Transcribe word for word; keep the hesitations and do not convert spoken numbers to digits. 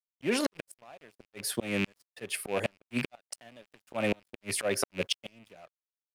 Usually the slider's the big swing and miss pitch for him. He got ten of his twenty-one swinging strikes on the changeup.